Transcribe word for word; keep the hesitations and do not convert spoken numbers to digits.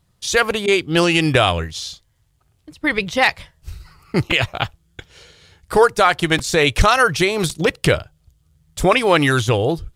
seventy-eight million dollars. That's a pretty big check. Yeah. Court documents say Connor James Litka, twenty-one years old,